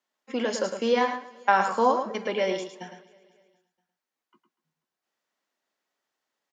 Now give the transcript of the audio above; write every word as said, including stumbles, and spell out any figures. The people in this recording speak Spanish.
filosofía, trabajó de periodista.